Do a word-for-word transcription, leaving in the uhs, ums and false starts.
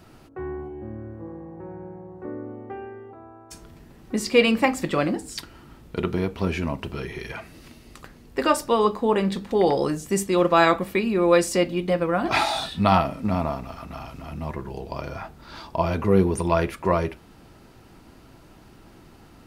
Mister Keating, thanks for joining us. It'd be a pleasure not to be here. The Gospel According to Paul, is this the autobiography you always said you'd never write? no, no, no, no, no, no, not at all. I, uh, I agree with the late, great